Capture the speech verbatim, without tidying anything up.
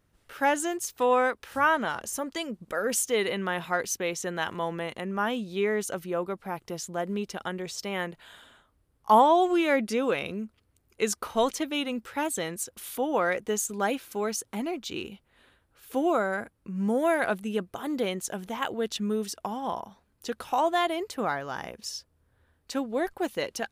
Presence for prana. Something bursted in my heart space in that moment, and my years of yoga practice led me to understand all we are doing is cultivating presence for this life force energy, for more of the abundance of that which moves all, to call that into our lives, to work with it, to